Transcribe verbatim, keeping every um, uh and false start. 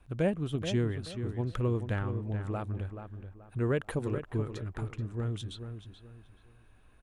The bed was luxurious, with one pillow of down and one of lavender, and a red coverlet worked in a pattern of roses.